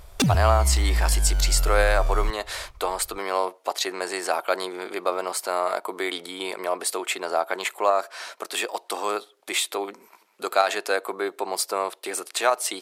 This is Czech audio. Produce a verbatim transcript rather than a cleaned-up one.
panelácích, hasicí přístroje a podobně. Tohle by mělo patřit mezi základní vybavenost jakoby lidí, mělo by se to učit na základních školách, protože od toho, když to dokážete jakoby pomoct v těch začátcích,